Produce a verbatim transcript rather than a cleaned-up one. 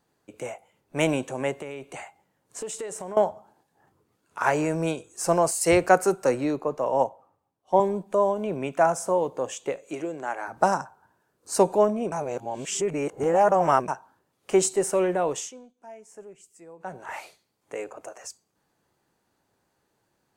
いて、目に留めていて、そしてその歩み、その生活ということを本当に満たそうとしているならば、そこに決してそれらを心配する必要がないということです。